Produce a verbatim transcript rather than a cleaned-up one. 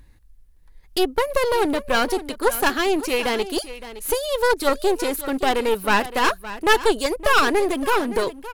ఇబ్బందుల్లో ఉన్న ప్రాజెక్టుకు సహాయం చేయడానికి సీఈఓ జోక్యం చేసుకుంటారనే వార్త నాకు ఎంత ఆనందంగా ఉందో.